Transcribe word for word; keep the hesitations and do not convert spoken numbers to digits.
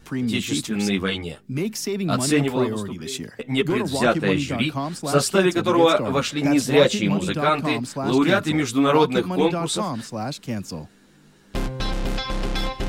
Отечественной войне. Оценивал непредвзятое жюри, в составе которого вошли незрячие музыканты, лауреаты международных конкурсов.